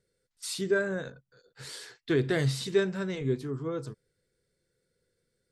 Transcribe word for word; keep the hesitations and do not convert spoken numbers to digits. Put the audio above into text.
西单，对，但是西单它那个就是说怎么？